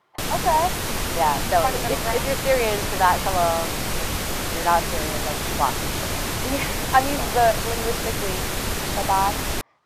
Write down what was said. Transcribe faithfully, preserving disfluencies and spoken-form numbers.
Okay. Yeah, so if, if you're Syrian for that, hello. If you're not Syrian, then block. Yeah, I mean, the linguistically, the bad.